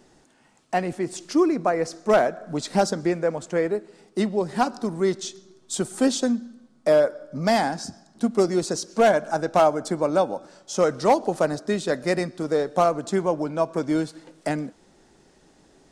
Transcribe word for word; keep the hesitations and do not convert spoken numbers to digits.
And if it's truly by a spread, which hasn't been demonstrated, it will have to reach sufficient uh, mass to produce a spread at the paravertebral level. So a drop of anesthesia getting to the paravertebra will not produce an